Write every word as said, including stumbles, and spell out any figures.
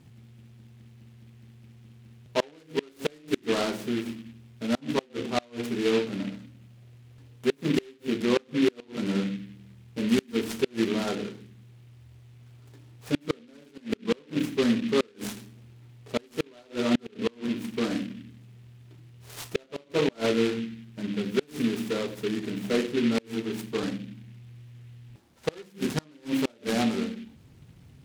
Always wear safety glasses and unplug the power to the opener. Disengage the door from the opener and use a sturdy ladder. Since we're measuring the broken spring first, place the ladder under the broken spring. Step up the ladder and position yourself so you can safely measure the spring. First, determine inside diameter.